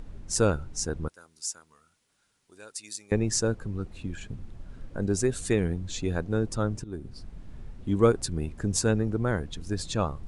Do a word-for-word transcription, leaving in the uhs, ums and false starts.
"Sir," said Madame de Saint-Méran, without using any circumlocution, and as if fearing she had no time to lose, "you wrote to me concerning the marriage of this child."